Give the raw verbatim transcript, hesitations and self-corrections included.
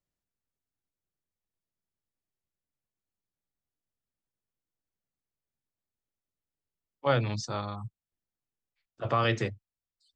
Ouais, non, ça, ça n'a pas arrêté.